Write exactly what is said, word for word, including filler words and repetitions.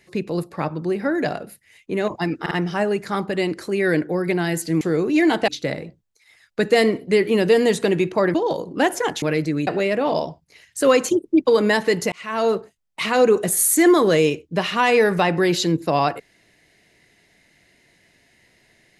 people have probably heard of. You know, I'm I'm highly competent, clear, and organized and true. You're not that each day. But then there, you know, then there's going to be part of, oh, that's not what I do that way at all. So I teach people a method to how how to assimilate the higher vibration thought